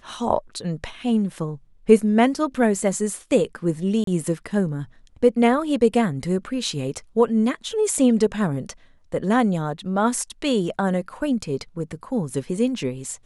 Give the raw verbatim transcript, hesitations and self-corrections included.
hot and painful, his mental processes thick with lees of coma. But now he began to appreciate what naturally seemed apparent, that Lanyard must be unacquainted with the cause of his injuries.